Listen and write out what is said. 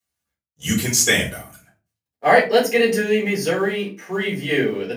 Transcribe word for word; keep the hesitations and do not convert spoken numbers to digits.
you can stand on. All right, let's get into the Missouri preview. The